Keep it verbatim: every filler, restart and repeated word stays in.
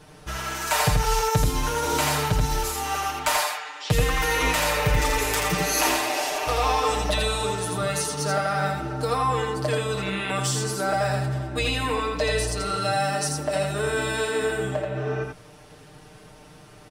We want this to last forever.